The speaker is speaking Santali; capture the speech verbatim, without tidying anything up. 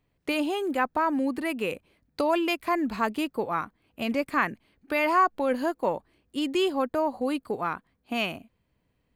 ᱛᱮᱦᱮᱧ ᱜᱟᱯᱟ ᱢᱩᱫᱽ ᱨᱮᱜᱮ ᱛᱚᱞ ᱞᱮᱠᱷᱟᱱ ᱵᱷᱟᱹᱜᱤ ᱠᱚᱜᱼᱟ, ᱮᱸᱰᱮᱠᱷᱟᱱ ᱯᱮᱲᱟ ᱯᱟᱹᱲᱦᱟᱹ ᱠᱚ ᱤᱫᱤ ᱦᱚᱴᱚ ᱦᱩᱭ ᱠᱚᱜᱼᱟ᱾ ᱦᱮᱸ᱾